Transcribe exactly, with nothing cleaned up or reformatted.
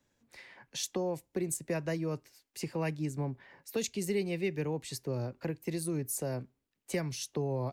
что, в принципе, отдает психологизмом. С точки зрения Вебера общество характеризуется тем, что